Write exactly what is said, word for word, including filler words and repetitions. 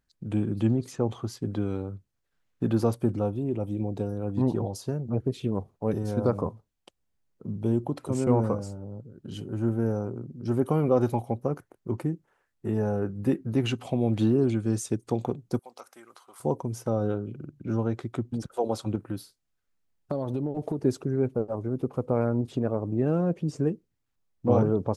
de, de mixer entre ces deux, ces deux aspects de la vie, la vie moderne et la vie qui est Mm, ancienne. effectivement, oui, Et je suis euh, d'accord. ben écoute, Je quand suis même, en face. euh, je, je vais, euh, je vais quand même garder ton contact, ok? Et euh, dès, dès que je prends mon billet, je vais essayer de t'en- te contacter une autre fois, comme ça, euh, j'aurai quelques petites informations de plus. Ça marche de mon côté. Ce que je vais faire, je vais te préparer un itinéraire bien ficelé. Bon, Ouais, je- parce